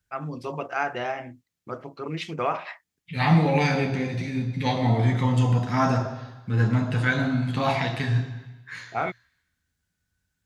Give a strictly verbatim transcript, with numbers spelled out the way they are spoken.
يا عم ونظبط قعدة يعني، ما تفكرنيش متوحد. يا عم والله يا ريت بجد تيجي نقعد مع بعضينا ونظبط قعدة، بدل ما انت فعلا متوحد كده. يا عم